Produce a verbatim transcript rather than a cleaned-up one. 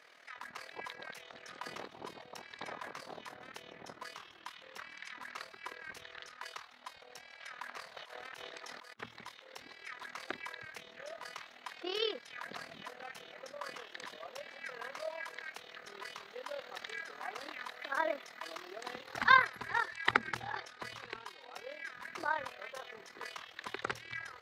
Vale. Ah, ah, ah. Vale.